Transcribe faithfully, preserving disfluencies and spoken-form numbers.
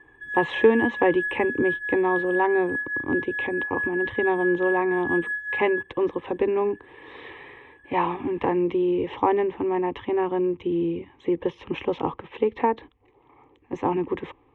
Was schön ist, weil die kennt mich genauso lange und die kennt auch meine Trainerin so lange und kennt unsere Verbindung. Ja, und dann die Freundin von meiner Trainerin, die sie bis zum Schluss auch gepflegt hat. Ist auch eine gute